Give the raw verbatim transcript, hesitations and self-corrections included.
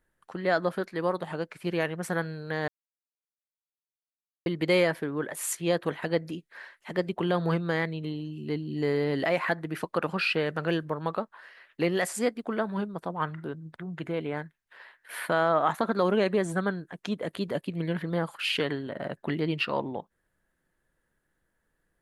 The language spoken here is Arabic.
الكلية أضافت لي برضه حاجات كتير، يعني مثلا في البداية في والأساسيات والحاجات دي. الحاجات دي كلها مهمة يعني ل- ل- لأي حد بيفكر يخش مجال البرمجة، لأن الأساسيات دي كلها مهمة طبعا ب- بدون جدال يعني. فأعتقد لو رجع بيا الزمن أكيد أكيد أكيد مليون في المية هخش ال- الكلية دي إن شاء الله.